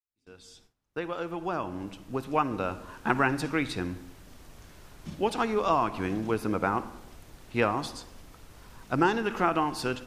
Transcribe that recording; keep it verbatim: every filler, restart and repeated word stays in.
Jesus, they were overwhelmed with wonder and ran to greet him. "What are you arguing with them about?" he asked. A man in the crowd answered,